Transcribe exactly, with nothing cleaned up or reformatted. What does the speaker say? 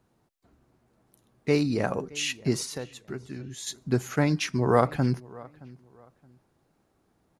Ayauch is set to produce the French-Moroccan